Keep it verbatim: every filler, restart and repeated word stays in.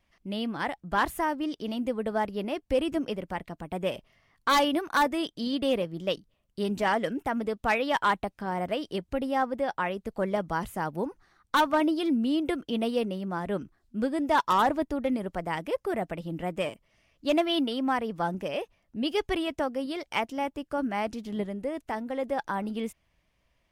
Neymar பார்சாவில் இணைந்து விடுவார் என பெரிதும் எதிர்பார்க்கப்பட்டது. ஆயினும் அது ஈடேறவில்லை. என்றாலும் தமது பழைய ஆட்டக்காரரை எப்படியாவது அழைத்துக் கொள்ள பார்சாவும் அவ்வணியில் மீண்டும் இணைய நெய்மாரும் மிகுந்த ஆர்வத்துடன் இருப்பதாக கூறப்படுகின்றது. எனவே நெய்மாரை வாங்க மிகப்பெரிய தொகையில் அட்லெட்டிகோ மேட்ரிடிலிருந்து தங்களது அணியில்